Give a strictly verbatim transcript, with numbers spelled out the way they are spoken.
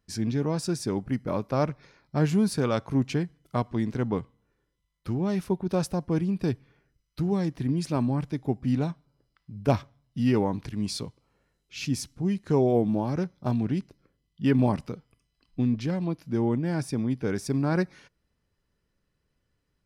Sângeroasă se opri pe altar, ajunse la cruce, apoi întrebă: Tu ai făcut asta, părinte? Tu ai trimis la moarte copila? Da, eu am trimis-o. Și spui că o omoară a murit? E moartă. Un geamăt de o neasemuită resemnare